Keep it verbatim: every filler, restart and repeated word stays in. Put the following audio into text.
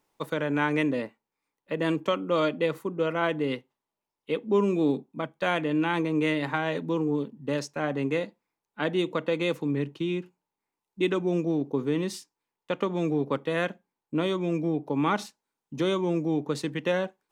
fere nange nde eɗen toɗɗo ɗe fuɗɗorade e ɓurngu battade nange nge ha e ɓurngu destade nge adi ko tege fu mercure ɗiɗoɓo ngu ko venus tatoɓo ngu ko terre noyoɓo ngu ko mars joyoɓo ngu ko jupiter